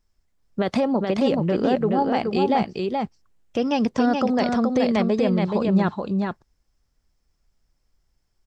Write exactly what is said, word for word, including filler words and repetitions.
Và thêm một và cái thêm điểm một nữa, điểm đúng không nữa, bạn? Đúng ý không là bạn? Ý là cái ngành cái ngành công nghệ thông tin này bây giờ mình hội nhập hội nhập